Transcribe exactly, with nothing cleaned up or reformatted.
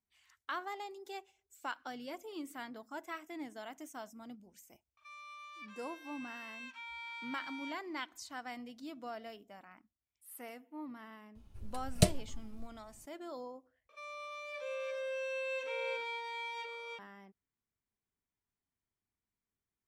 اولا اینکه فعالیت این صندوق‌ها تحت نظارت سازمان بورسه. دوما معمولا نقد شوندگی بالایی دارن. سوما بازدهشون مناسبه و